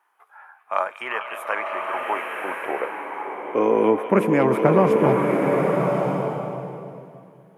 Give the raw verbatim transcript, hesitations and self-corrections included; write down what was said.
Или представители другой культуры. Впрочем, я уже сказал, что